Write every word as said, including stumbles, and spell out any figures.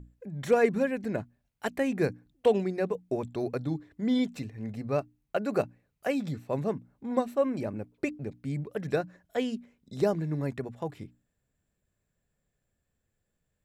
ꯗ꯭ꯔꯥꯏꯚꯔ ꯑꯗꯨꯅ ꯑꯇꯩꯒ ꯇꯣꯡꯃꯤꯟꯅꯕ ꯑꯣꯇꯣ ꯑꯗꯨ ꯃꯤ ꯆꯤꯜꯍꯟꯈꯤꯕ ꯑꯗꯨꯒ ꯑꯩꯒꯤ ꯐꯝꯐꯝ ꯃꯐꯝ ꯌꯥꯝꯅ ꯄꯤꯛꯅ ꯄꯤꯕ ꯑꯗꯨꯗ ꯑꯩ ꯌꯥꯝꯅ ꯅꯨꯡꯉꯥꯏꯇꯕ ꯐꯥꯎꯈꯤ꯫